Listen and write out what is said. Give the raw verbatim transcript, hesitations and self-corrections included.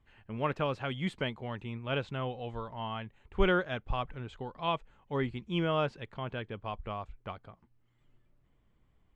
and want to tell us how you spent quarantine, let us know over on Twitter at popped underscore off, or you can email us at contact at popped off dot com.